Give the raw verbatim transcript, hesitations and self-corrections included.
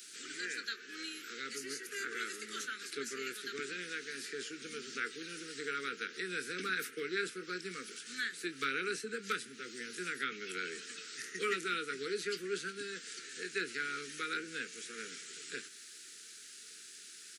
Στο τακούνι, εσείς είστε προοδευτικός άνθρωπος. Το προοδευτικός δεν είναι να κάνει σχέση ούτε με το τακούνι ούτε με την κραβάτα. Είναι θέμα ευκολίας περπατήματος. Ναι. Στην παρέλαση δεν πας με τακούνια. Τι να κάνουμε δηλαδή. Όλα τα άλλα τα κορίτσια φορούσαν ε, τέτοια μπαλαρινέ, πώς τα λένε. Ε.